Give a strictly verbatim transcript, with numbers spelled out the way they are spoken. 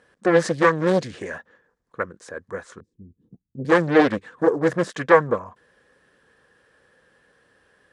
"There is a young lady here," Clement said, breathless. "Young lady, with Mister Dunbar."